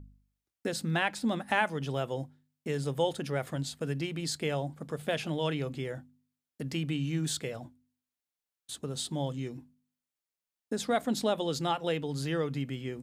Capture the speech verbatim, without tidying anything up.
This maximum average level is the voltage reference for the dB scale for professional audio gear, the D B U scale. It's with a small u. This reference level is not labeled zero D B U.